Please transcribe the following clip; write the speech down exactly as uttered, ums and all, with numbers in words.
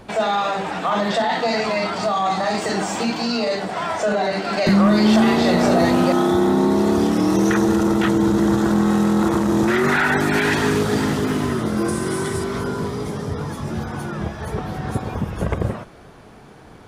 Uh, on the track, getting it uh, nice and sticky, and so that it can get great traction, so that it can get.